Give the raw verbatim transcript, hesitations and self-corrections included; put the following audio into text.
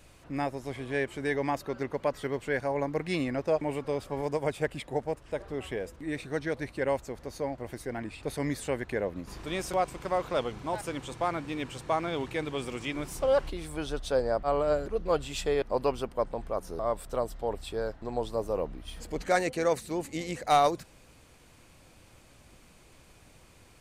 na to, co się dzieje przed jego maską, tylko patrzy, bo przyjechało Lamborghini, no to może to spowodować jakiś kłopot. Tak to już jest. Jeśli chodzi o tych kierowców, to są profesjonaliści, to są mistrzowie kierownic. To nie jest łatwy kawałek chleba. Noce nieprzespane, dni nieprzespane, weekendy bez rodziny. Są jakieś wyrzeczenia, ale trudno dzisiaj o dobrze płatną pracę, a w transporcie no można zarobić. Spotkanie kierowców i ich aut